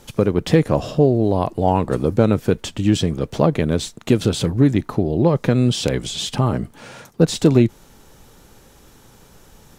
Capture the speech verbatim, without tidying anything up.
but it would take a whole lot longer. The benefit to using the plugin is it gives us a really cool look and saves us time. Let's delete